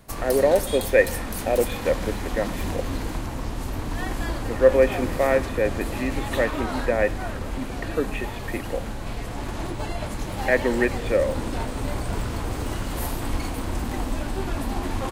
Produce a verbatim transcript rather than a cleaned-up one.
I would also say out of step with the gospel. Because Revelation five says that Jesus Christ, when he died, he purchased people. Agorizo.